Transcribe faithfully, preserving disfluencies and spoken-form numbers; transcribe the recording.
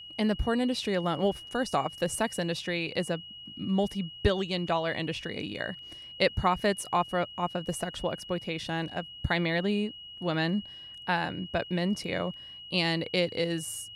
In the porn industry alone, well, first off, the sex industry is a multi-billion dollar industry a year. It profits off of, off of the sexual exploitation of primarily women, um, but men too. And it is